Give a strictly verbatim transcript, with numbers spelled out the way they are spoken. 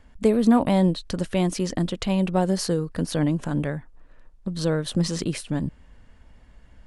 "There is no end to the fancies entertained by the Sioux concerning thunder," observes Missus Eastman.